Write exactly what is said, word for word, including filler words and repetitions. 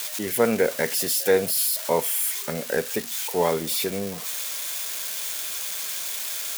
even the existence of an ethnic coalition